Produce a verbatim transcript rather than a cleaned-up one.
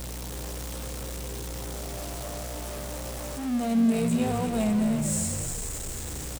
And then move your awareness